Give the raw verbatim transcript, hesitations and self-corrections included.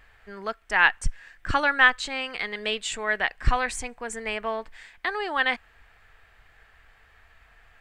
and looked at color matching and made sure that color sync was enabled, and we went ahead